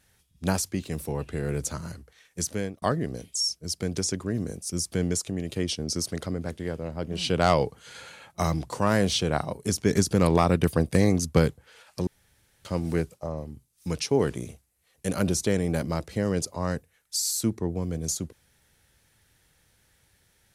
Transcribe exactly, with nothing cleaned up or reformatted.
not speaking for a period of time. It's been arguments. It's been disagreements. It's been miscommunications. It's been coming back together, hugging mm. shit out, um, crying shit out. It's been it's been a lot of different things, but a lot come with um, maturity and understanding that my parents aren't superwoman and super